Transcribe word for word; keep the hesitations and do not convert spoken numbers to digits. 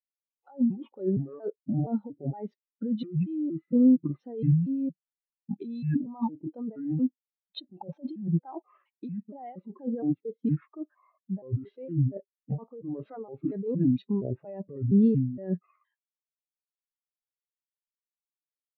algumas coisas, uma roupa mais pro dia, sim, sair e uma roupa também, tipo, gostadinha e tal, e pra essa ocasião específica da feira, uma coisa mais formal, fica bem, tipo, uma alfaiataria,